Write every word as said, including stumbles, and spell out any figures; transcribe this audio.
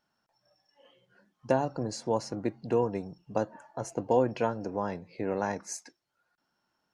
The alchemist was a bit doting, but as the boy drank the wine he relaxed.